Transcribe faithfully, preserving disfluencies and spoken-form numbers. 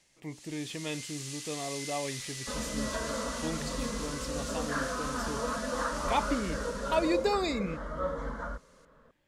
który się męczył z Luton, ale udało im się wycisnąć punkcik w końcu na samym końcu. Kapi, how you doing?